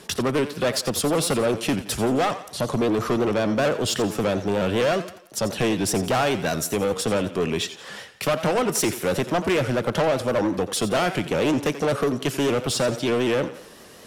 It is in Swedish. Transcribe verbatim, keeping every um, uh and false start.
De har brutit räkenskapsår, så det var en Q två som kom in den sjunde november och slog förväntningarna rejält samt höjde sin guidance. Det var också väldigt bullish. Kvartalets siffror, tittar man på det enskilda kvartalet var de också där tycker jag. Intäkterna sjunker fyra procent year over year.